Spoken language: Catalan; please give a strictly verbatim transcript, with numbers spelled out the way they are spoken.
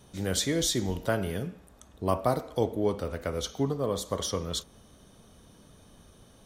L'assignació és simultània la part o quota de cadascuna de les persones